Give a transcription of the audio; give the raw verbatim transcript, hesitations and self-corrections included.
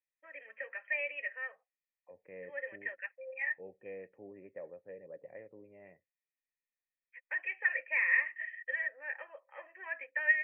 Thôi thì một chầu cà phê đi được không? Ok, Thua thì một Thu. chầu cà phê nhá. Ok, Thu thì cái chầu cà phê này bà trả cho tôi nha. Ơ, cái sao lại trả? Ông ông thua thì tôi